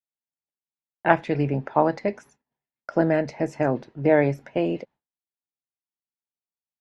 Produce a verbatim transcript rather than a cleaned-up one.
After leaving politics, Clement has held various paid